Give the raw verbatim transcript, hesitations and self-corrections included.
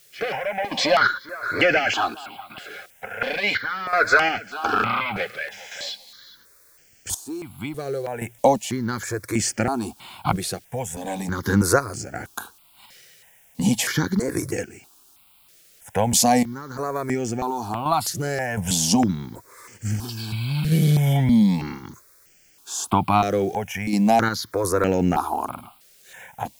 Čehromovciach nedá šancu. Prichádza Robopes. Psi vyvaľovali oči na všetky strany, aby sa pozreli na ten zázrak. Nič však nevideli. V tom sa im nad hlavami ozvalo hlasné vzum. Vzum. Sto párov očí naraz pozrelo nahor. A